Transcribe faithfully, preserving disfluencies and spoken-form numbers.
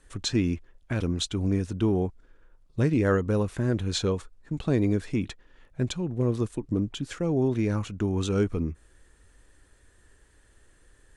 For tea, Adam still near the door, Lady Arabella found herself complaining of heat, and told one of the footmen to throw all the outer doors open.